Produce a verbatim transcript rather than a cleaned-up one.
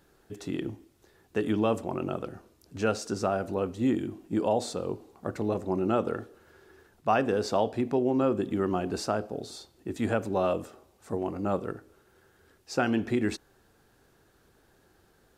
to you, that you love one another. Just as I have loved you, you also are to love one another. By this, all people will know that you are my disciples, if you have love for one another. Simon Peter